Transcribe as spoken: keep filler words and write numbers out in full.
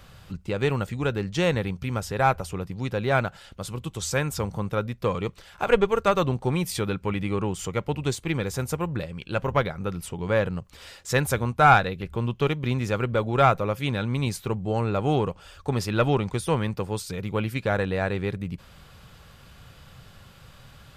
avere una figura del genere in prima serata sulla tivù italiana, ma soprattutto senza un contraddittorio, avrebbe portato ad un comizio del politico russo che ha potuto esprimere senza problemi la propaganda del suo governo. Senza contare che il conduttore Brindisi avrebbe augurato alla fine al ministro buon lavoro, come se il lavoro in questo momento fosse riqualificare le aree verdi di